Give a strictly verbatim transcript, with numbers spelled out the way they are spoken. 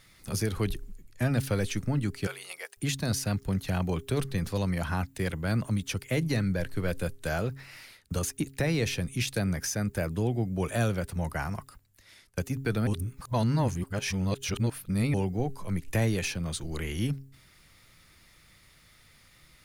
azért, hogy el ne felejtsük, mondjuk ki a lényeget. Isten szempontjából történt valami a háttérben, amit csak egy ember követett el, de az teljesen Istennek szentelt dolgokból elvett magának. Tehát itt például vannak dolgok, amik teljesen az Úréi,